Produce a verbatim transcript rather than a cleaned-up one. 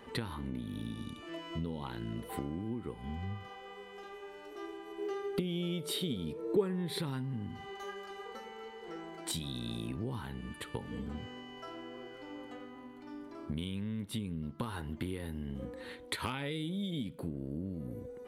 仗你暖芙蓉。低泣关山几万重，明镜半边柴一骨，